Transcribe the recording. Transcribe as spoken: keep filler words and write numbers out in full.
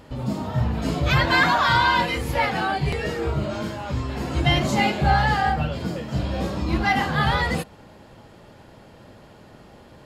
And my heart is set on you. You better shape up. You better understand.